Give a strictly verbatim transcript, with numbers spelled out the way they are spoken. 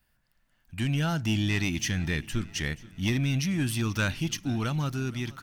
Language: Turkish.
Dünya dilleri içinde Türkçe, yirminci yüzyılda hiç uğramadığı bir